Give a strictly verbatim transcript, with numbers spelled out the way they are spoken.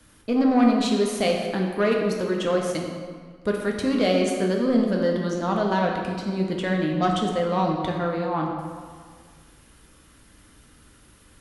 In the morning she was safe, and great was the rejoicing. But for two days the little invalid was not allowed to continue the journey, much as they longed to hurry on.